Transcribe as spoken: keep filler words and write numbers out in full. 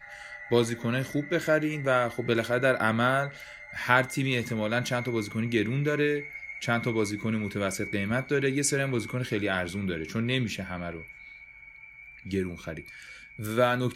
بازیکنای خوب بخرین و خب بالاخره در عمل هر تیمی احتمالاً چند تا بازیکن گرون داره، چند تا بازیکن متوسط قیمت داره، یه سری هم بازیکن خیلی ارزون داره، چون نمیشه همه رو گرون خرید. و نکته